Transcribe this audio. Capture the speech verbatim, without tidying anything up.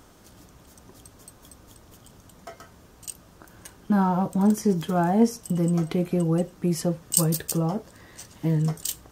Now once it dries, then you take a wet piece of white cloth and